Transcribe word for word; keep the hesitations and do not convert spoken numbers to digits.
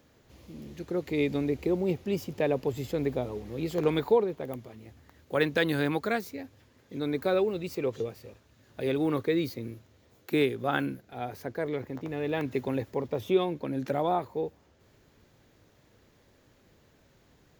yo creo que donde quedó muy explícita la posición de cada uno. Y eso es lo mejor de esta campaña. cuarenta años de democracia, en donde cada uno dice lo que va a hacer. Hay algunos que dicen que van a sacar a la Argentina adelante con la exportación, con el trabajo,